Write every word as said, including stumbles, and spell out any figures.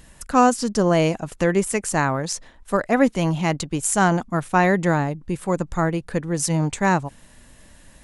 It caused a delay of thirty-six hours, for everything had to be sun or fire dried before the party could resume travel.